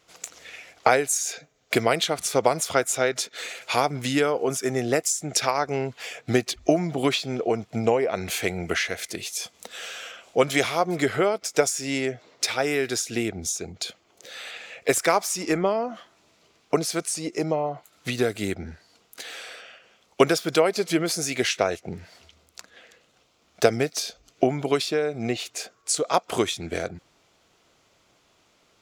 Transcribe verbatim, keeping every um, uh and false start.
Als Gemeinschaftsverbandsfreizeit haben wir uns in den letzten Tagen mit Umbrüchen und Neuanfängen beschäftigt. Und wir haben gehört, dass sie Teil des Lebens sind. Es gab sie immer und es wird sie immer wieder geben. Und das bedeutet, wir müssen sie gestalten, damit Umbrüche nicht zu Abbrüchen werden.